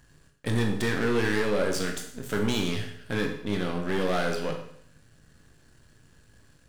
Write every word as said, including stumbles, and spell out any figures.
and then didn't really realize, or for me, I didn't, you know, realize what